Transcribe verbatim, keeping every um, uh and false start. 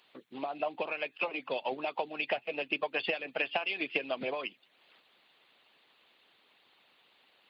manda un correo electrónico o una comunicación del tipo que sea al empresario diciendo me voy.